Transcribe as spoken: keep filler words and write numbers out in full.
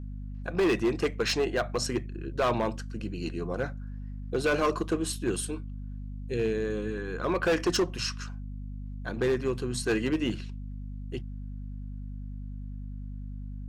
Yani belediyenin tek başına yapması daha mantıklı gibi geliyor bana. Özel halk otobüsü diyorsun. Ee, ama kalite çok düşük. Yani belediye otobüsleri gibi değil.